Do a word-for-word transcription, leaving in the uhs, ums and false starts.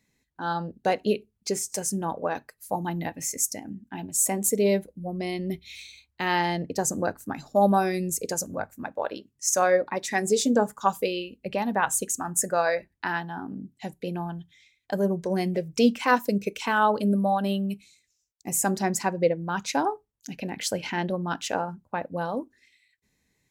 Um, but it just does not work for my nervous system. I'm a sensitive woman and it doesn't work for my hormones. It doesn't work for my body. So I transitioned off coffee again about six months ago and um, have been on a little blend of decaf and cacao in the morning. I sometimes have a bit of matcha. I can actually handle matcha quite well.